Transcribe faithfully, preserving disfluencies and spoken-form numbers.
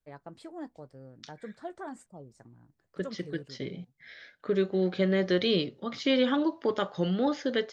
약간 피곤했거든. 나 좀 털털한 스타일이잖아. 그 좀 그치, 그치. 게으르고. 그리고 걔네들이 확실히 한국보다 겉모습에